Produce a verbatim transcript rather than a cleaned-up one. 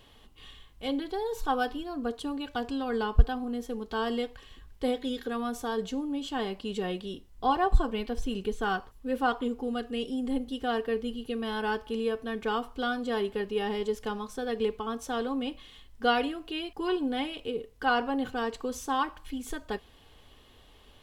Indigenous ख़वातीन और बच्चों के कत्ल और लापता होने से मुताल्लिक़ तहक़ीक़ रवां साल जून में शाया की जाएगी। और अब खबरें तफसील के साथ। वफाकी हुकूमत ने ईंधन की कारकर्दगी के मेयारात के लिए अपना ड्राफ्ट प्लान जारी कर दिया है, जिसका मकसद अगले पाँच सालों में गाड़ियों के कुल नए कार्बन अखराज को साठ फीसद तक